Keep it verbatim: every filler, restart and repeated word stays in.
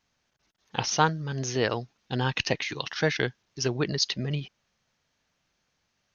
Hassan Manzil, an architectural treasure, is a witness to many.